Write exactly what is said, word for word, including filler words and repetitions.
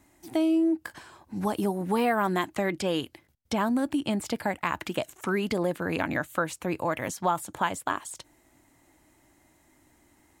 Think what you'll wear on that third date. Download the Instacart app to get free delivery on your first three orders while supplies last.